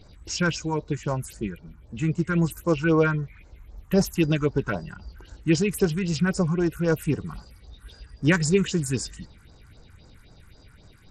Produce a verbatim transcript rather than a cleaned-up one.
przeszło tysiąc firm. Dzięki temu stworzyłem test jednego pytania. Jeżeli chcesz wiedzieć, na co choruje twoja firma, jak zwiększyć zyski,